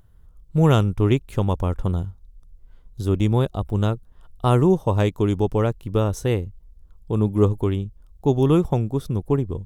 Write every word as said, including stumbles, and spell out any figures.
মোৰ আন্তৰিক ক্ষমা প্ৰাৰ্থনা! যদি মই আপোনাক আৰু সহায় কৰিব পৰা কিবা আছে, অনুগ্ৰহ কৰি ক'বলৈ সংকোচ নকৰিব।